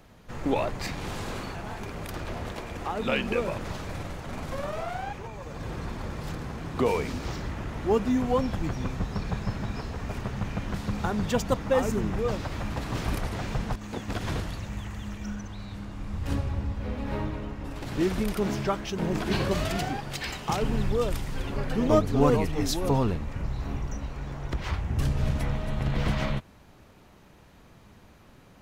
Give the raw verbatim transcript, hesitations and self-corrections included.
What? Line them up. Going. What do you want with me? I'm just a peasant. I will work. Building construction has been completed. I will work. Do not worry. Warrior has fallen.